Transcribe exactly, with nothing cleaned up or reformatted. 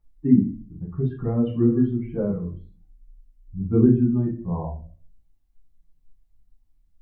Deep in the crisscross rivers of shadows, in the village of nightfall,